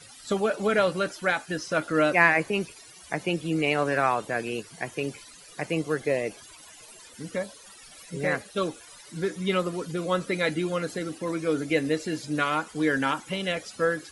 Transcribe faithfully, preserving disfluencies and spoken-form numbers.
So what what else? Let's wrap this sucker up. Yeah, I think I think you nailed it all, Dougie. I think I think we're good. Okay. Okay. Yeah. So, the, you know, the the one thing I do want to say before we go is, again, this is not, we are not pain experts.